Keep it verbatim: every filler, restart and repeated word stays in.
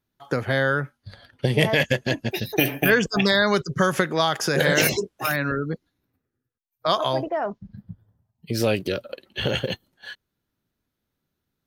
of hair. There's the man with the perfect locks of hair, Ryan Ruby. Uh oh. Where'd he go? He's like, uh,